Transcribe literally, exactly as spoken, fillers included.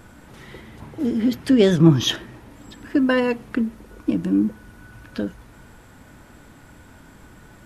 Tu jest mąż. Chyba jak, nie wiem, to